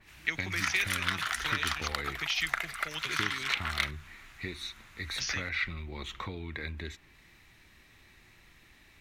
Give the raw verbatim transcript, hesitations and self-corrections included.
Eu comecei a treinar no colégio competitivo por conta desse livro. His expression was cold and dis